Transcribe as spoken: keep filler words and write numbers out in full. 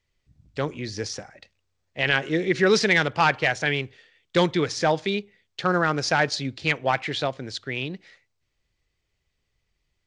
don't use this side. And uh, if you're listening on the podcast, I mean, don't do a selfie, turn around the side so you can't watch yourself in the screen.